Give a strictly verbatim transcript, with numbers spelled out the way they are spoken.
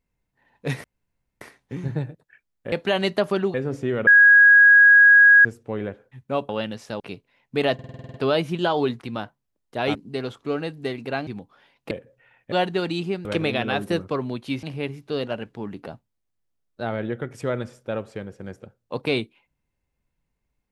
¿Qué Eh, planeta fue Lu? Eso sí, ¿verdad? Spoiler. No, bueno, está ok. Mira, te voy a decir la última. Ya vi de los clones del Gran Máximo. ¿Qué Eh, lugar de origen A que ver, me dime la ganaste última. por muchísimo ejército de la República? A ver, yo creo que sí va a necesitar opciones en esta. Ok,